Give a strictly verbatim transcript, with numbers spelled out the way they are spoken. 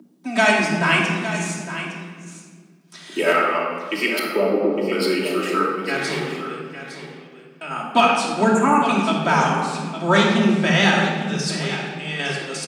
Guys, nineties, guys, nineties. Yeah, you think it's probably his age for sure. Absolutely, absolutely. Uh, but we're talking about Breaking Bad this week, and